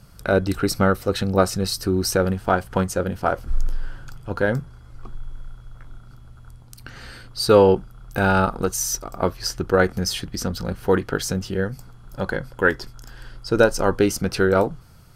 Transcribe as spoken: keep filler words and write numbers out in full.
uh, decrease my reflection glassiness to seventy-five point seven five. Okay, so uh, let's obviously the brightness should be something like forty percent here. Okay, great. So that's our base material.